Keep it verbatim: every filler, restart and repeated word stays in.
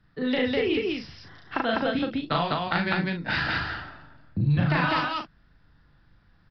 Lepis har været forbi. Nå, nej, men... Nå!